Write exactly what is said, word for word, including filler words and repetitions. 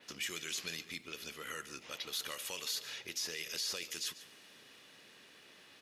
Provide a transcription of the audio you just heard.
I'm sure there's many people who have never heard of the Battle of Scarfollis. It's a, a site that's